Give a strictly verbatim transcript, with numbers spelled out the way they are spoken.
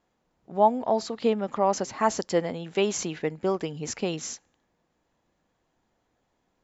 Wong also came across as hesitant and evasive when building his case.